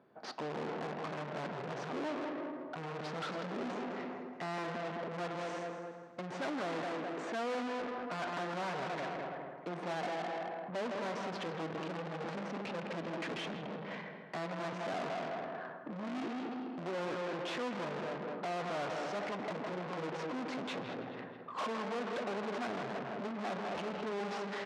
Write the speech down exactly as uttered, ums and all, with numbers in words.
school, school, um, social studies, and what was in some ways so uh, ironic is that both my sister who became an intensive care pediatrician and myself, we were children of a second and third grade school teacher who worked all the time. We had papers